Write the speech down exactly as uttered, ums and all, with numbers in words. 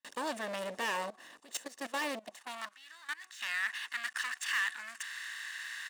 Oliver made a bow, which was divided between the beetle on the chair and the cocked hat on the top.